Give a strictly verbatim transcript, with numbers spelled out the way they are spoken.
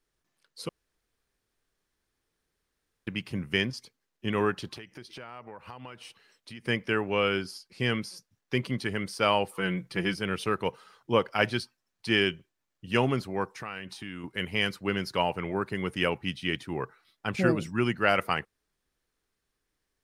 So to be convinced in order to take this job, or how much do you think there was him thinking to himself and to his inner circle, look, I just did yeoman's work trying to enhance women's golf and working with the L P G A Tour. I'm sure mm. it was really gratifying.